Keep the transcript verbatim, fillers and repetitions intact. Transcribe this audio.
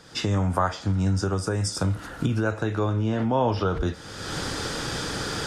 sieją waśnie między rodzeństwem i dlatego nie może być